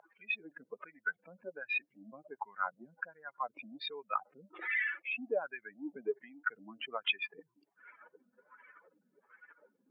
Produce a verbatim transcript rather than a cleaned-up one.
Creștere căpătă libertatea de a se plimba pe corabia care i-a aparținuse odată și de a deveni pe deplin cărmăciul acesteia.